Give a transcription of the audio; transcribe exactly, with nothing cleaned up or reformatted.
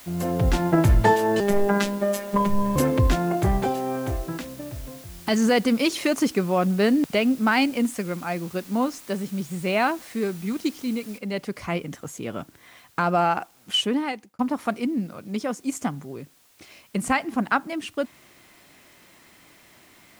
Also seitdem ich vierzig geworden bin, denkt mein Instagram-Algorithmus, dass ich mich sehr für Beauty-Kliniken in der Türkei interessiere. Aber Schönheit kommt doch von innen und nicht aus Istanbul. In Zeiten von Abnehmspritzen